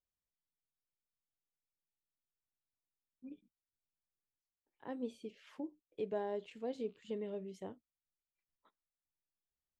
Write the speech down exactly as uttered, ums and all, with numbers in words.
Oui. Ah, mais c'est fou. Et bah, tu vois, j'ai plus jamais revu ça.